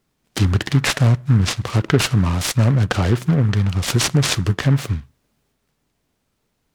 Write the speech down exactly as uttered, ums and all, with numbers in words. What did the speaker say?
Die Mitgliedstaaten müssen praktische Maßnahmen ergreifen, um den Rassismus zu bekämpfen.